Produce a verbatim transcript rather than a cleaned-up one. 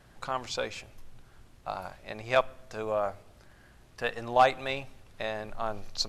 conversation, uh, and he helped to uh, to enlighten me and on some